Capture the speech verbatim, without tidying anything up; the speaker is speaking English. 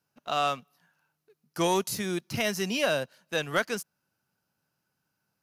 um, go to Tanzania, then reconcile